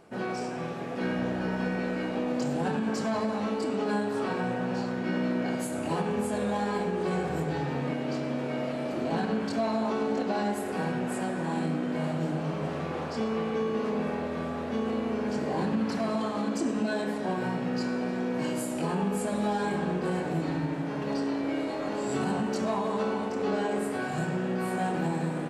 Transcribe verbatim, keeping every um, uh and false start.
Die Abenteuer, die man fand, das ganz allein gewinnt. Die Abenteuer, der weiß ganz allein gewinnt. Die Antwort, mein Freund, weiß ganz allein gewinnt. Die Antwort, weiß ganz allein.